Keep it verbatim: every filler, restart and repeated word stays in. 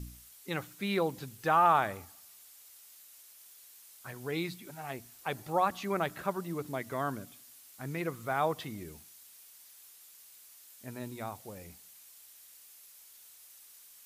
in a field to die. I raised you, and then I, I brought you and I covered you with my garment. I made a vow to you. And then Yahweh.